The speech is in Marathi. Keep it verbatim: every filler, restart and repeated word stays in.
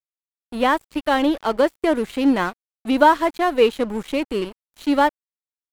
याच ठिकाणी अगस्त्य ऋषींना विवाहाच्या वेशभूषेतील शिवा